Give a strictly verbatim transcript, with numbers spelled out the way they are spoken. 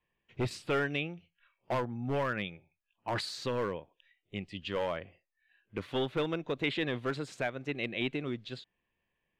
He's turning our mourning, our sorrow, into joy. The fulfillment quotation in verses seventeen and eighteen we just